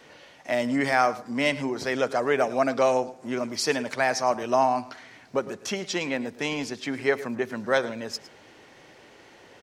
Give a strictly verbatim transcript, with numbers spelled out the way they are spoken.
And you have men who would say, look, I really don't want to go. You're going to be sitting in the class all day long. But the teaching and the things that you hear from different brethren is